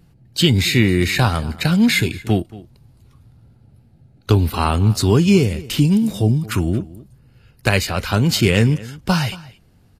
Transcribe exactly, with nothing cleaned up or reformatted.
进士上漳水部。洞房昨夜听红烛，待小堂前拜